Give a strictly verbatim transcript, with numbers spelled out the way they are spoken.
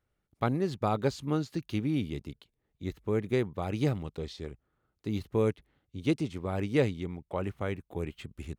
پننِس باغس منٛز تہٕ کِوی ییٚتِکۍ یِتھ پٲٹھۍ گٔے واریاہ مُتٲثر تہٕ یِتھ پٲٹھۍ ییٚتِچ واریاہ یِم کالِفایڈ کورِ چھِ بِہِتھ۔